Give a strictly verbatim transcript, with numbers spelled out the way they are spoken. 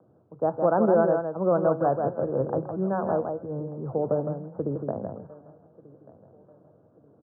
Well, guess what I'm doing? I'm going no prejudice. I do not like being beholden to these things.